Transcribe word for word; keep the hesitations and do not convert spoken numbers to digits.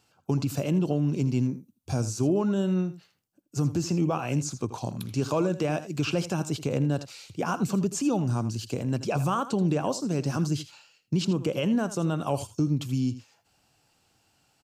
und die Veränderungen in den Personen so ein bisschen übereinzubekommen. Die Rolle der Geschlechter hat sich geändert, die Arten von Beziehungen haben sich geändert, die Erwartungen der Außenwelt haben sich nicht nur geändert, sondern auch irgendwie